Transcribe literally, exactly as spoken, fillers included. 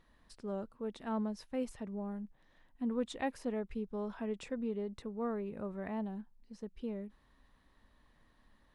look which Alma's face had worn, and which Exeter people had attributed to worry over Anna, disappeared.